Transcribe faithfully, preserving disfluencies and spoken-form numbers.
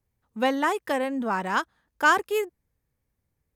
વેલાઈક્કરન દ્વારા કારકિર્દી